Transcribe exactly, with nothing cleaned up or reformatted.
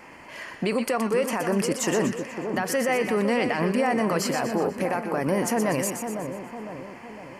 미국 정부의 자금 지출은 납세자의 돈을 낭비하는 것이라고 백악관은 설명했습니다.